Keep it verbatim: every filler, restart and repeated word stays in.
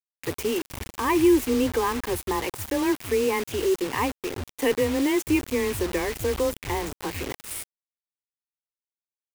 Fatigue. I use Unique Glam Cosmetics filler-free anti-aging eye cream to diminish the appearance of dark circles and puffiness.